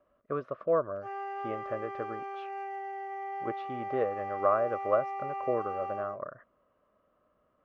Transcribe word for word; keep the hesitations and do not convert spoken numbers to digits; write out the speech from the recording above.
It was the former he intended to reach, which he did in a ride of less than a quarter of an hour.